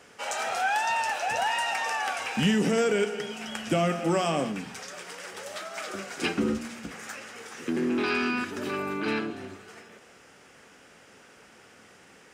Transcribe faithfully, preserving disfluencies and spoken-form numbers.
You heard it, don't run.